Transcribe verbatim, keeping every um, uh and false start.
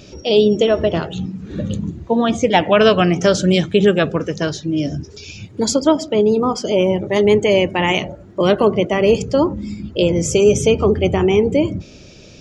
e interoperable. ¿Cómo es el acuerdo con Estados Unidos? ¿Qué es lo que aporta Estados Unidos? Nosotros venimos eh, realmente para poder concretar esto, el C D C concretamente,